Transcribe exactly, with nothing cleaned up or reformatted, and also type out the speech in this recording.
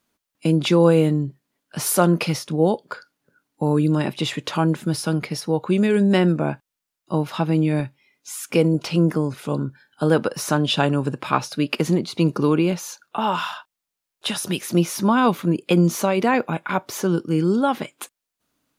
enjoying a sun-kissed walk, or you might have just returned from a sun-kissed walk, or you may remember of having your skin tingle from a little bit of sunshine over the past week. Isn't it just been glorious? Ah, oh, just makes me smile from the inside out. I absolutely love it.